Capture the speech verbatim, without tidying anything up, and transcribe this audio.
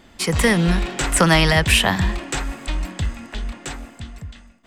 się tym, co najlepsze.